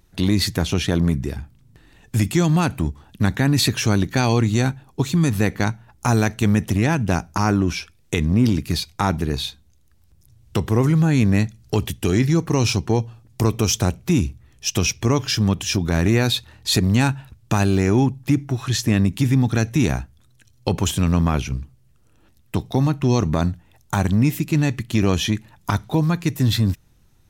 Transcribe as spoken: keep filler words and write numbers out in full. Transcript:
κλείσει τα social media. Δικαίωμά του να κάνει σεξουαλικά όργια όχι με δέκα αλλά και με τριάντα άλλους ενήλικες άντρες. Το πρόβλημα είναι ότι το ίδιο πρόσωπο πρωτοστατεί στο σπρώξιμο της Ουγγαρίας σε μια παλαιού τύπου χριστιανική δημοκρατία, όπως την ονομάζουν. Το κόμμα του Όρμπαν αρνήθηκε να επικυρώσει ακόμα και την συνθήκη